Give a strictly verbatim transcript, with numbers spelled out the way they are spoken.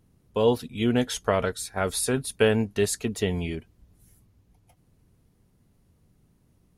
Both Unix products have since been discontinued.